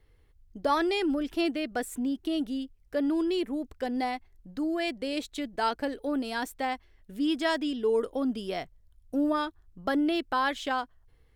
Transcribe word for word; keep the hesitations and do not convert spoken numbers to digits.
दौनें मुल्खें दे बसनीकें गी कनूनी रूप कन्नै दुए देश च दाखल होने आस्तै वीजा दी लोड़ होंदी ऐ, उ'आं ब'न्ने पार शा